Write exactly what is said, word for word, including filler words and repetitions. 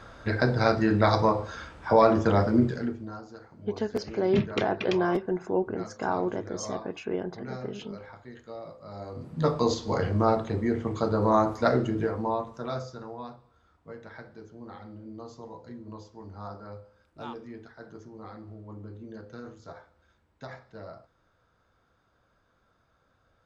لحد هذه اللحظة حوالي ثلاثمائة ألف نازح. He took his plate, grabbed a knife and fork and scowled at the savagery on television. الحقيقة نقص وإهمال كبير في الخدمات، لا يوجد إعمار ثلاث سنوات ويتحدثون عن النصر. أي نصر هذا الذي يتحدثون عنه والمدينة ترزح تحت